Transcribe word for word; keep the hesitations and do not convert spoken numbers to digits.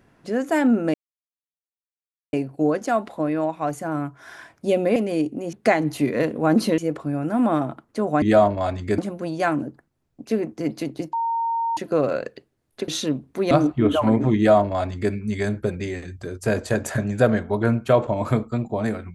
觉得在美美国交朋友好像也没有那那感觉，完全这些朋友那么就完一样吗？你跟完全不一样的，这个这这这这个这个是不一样，啊你知道吗？有什么不一样吗？你跟你跟本地人的在在在你在美国跟交朋友跟跟国内有什么？